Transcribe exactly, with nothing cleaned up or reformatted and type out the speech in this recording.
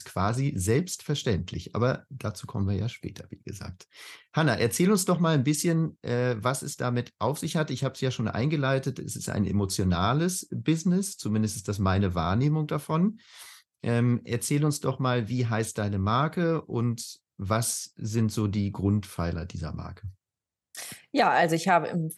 quasi selbstverständlich. Aber dazu kommen wir ja später, wie gesagt. Hanna, erzähl uns doch mal ein bisschen, äh, was es damit auf sich hat. Ich habe es ja schon eingeleitet. Es ist ein emotionales Business. Zumindest ist das meine Wahrnehmung davon. Ähm, erzähl uns doch mal, wie heißt deine Marke und was sind so die Grundpfeiler dieser Marke? Ja, also ich habe im